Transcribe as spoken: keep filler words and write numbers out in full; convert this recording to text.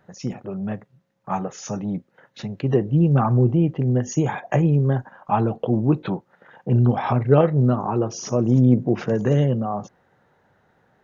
المسيح له المجد على الصليب. عشان كده دي معمودية المسيح قايمة على قوته، انه حررنا على الصليب وفدانا.